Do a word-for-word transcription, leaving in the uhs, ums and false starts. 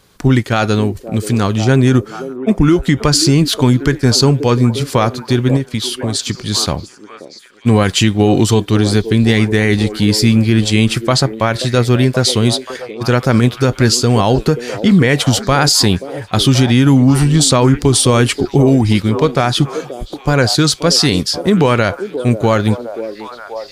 publicada no, no final de janeiro, concluiu que pacientes com hipertensão podem de fato ter benefícios com esse tipo de sal. No artigo, os autores defendem a ideia de que esse ingrediente faça parte das orientações de tratamento da pressão alta e médicos passem a sugerir o uso de sal hipossódico ou rico em potássio para seus pacientes, embora concordem